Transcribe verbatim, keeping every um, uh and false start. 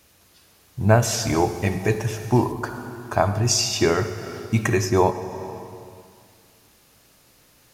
Nació en Petersburg, Cambridgeshire y creció